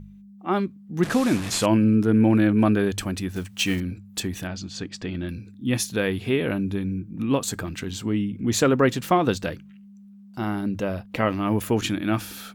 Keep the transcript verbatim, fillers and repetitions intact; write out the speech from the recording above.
I'm recording this on the morning of Monday the twentieth of June two thousand sixteen, and yesterday here and in lots of countries we, we celebrated Father's Day. And uh, Carol and I were fortunate enough